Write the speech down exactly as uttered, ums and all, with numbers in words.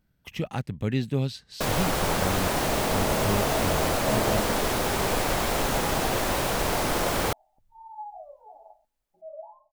چھُ اتھ بٔڑِس دۅہس صحٔی